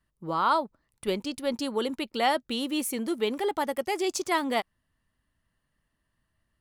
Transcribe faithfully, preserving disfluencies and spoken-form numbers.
Wow! Twenty twenty ஒலிம்பிக்ல P V சிந்து வெண்கலப் பதக்கத்த ஜெயிச்சிட்டாங்க.